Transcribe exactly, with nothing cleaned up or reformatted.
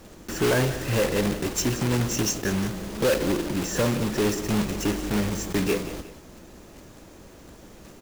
If life had an achievement system, what would be some interesting achievements to get?